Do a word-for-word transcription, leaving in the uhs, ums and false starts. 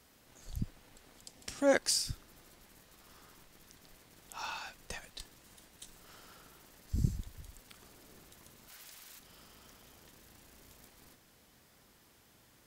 Pricks. Ah, damn it.